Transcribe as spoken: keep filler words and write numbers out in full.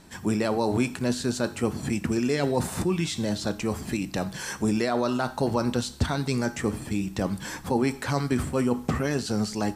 We lay our weaknesses at your feet. We lay our foolishness at your feet. We lay our lack of understanding at your feet. For we come before your presence like